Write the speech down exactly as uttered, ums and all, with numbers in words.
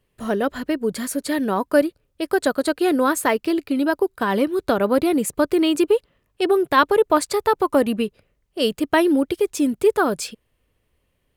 ଭଲ ଭାବେ ବୁଝାସୁଝା ନକରି ଏକ ଚକଚକିଆ ନୂଆ ସାଇକେଲ କିଣିବାକୁ କାଳେ ମୁଁ ତରବରିଆ ନିଷ୍ପତ୍ତି ନେଇଯିବି ଏବଂ ତା'ପରେ ପଶ୍ଚାତ୍ତାପ କରିବି, ଏଇଥିପାଇଁ ମୁଁ ଟିକେ ଚିନ୍ତିତ ଅଛି।